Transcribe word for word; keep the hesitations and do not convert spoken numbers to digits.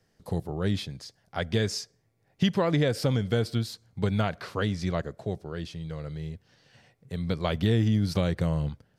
corporations. I guess he probably has some investors, but not crazy like a corporation. You know what I mean? And but like, yeah, he was like, um,